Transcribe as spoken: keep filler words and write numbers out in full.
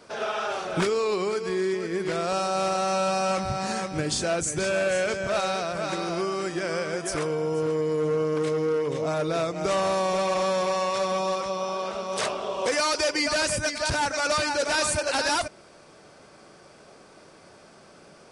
لو دیدم نشسته پهلوی تو علمدار به یاد بی دست کربلا این دو دست ادب